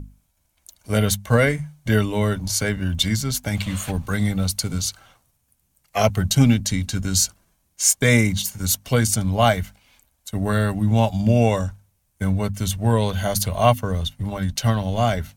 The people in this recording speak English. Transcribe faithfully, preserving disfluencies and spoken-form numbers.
Let us pray. Dear Lord and Savior Jesus, thank you for bringing us to this opportunity, to this stage, to this place in life, to where we want more than what this world has to offer us. We want eternal life.